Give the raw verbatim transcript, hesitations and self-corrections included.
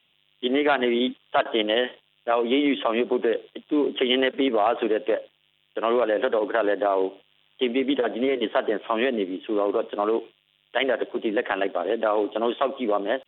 ဒီနေ့ကနေပြီးစတင်တယ်ဒါကိုရေးယူဆောင်ရွက်ဖို့အတွက်သူ့အချိန်ချင်းနဲ့ပြီးပါဆိုတဲ့အတွက်ကျွန်တော်တို့ကလည်းလွှတ်တော်ဥက္ကဋ္ဌလည်းဒါကိုတင်ပြပြီးတော့ဒီနေ့ကနေစတင်ဆောင်ရွက်နေပြီဆိုတော့ကျွန်တော်တို့တိုင်းတာတစ်ခုတည်းလက်ခံလိုက်ပါတယ်ဒါကိုကျွန်တော်တို့စောင့်ကြည့်ပါမယ်